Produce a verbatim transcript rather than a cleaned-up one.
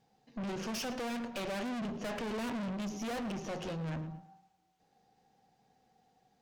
Glifosatoak eragin ditzakeela minbizia gizakiengan.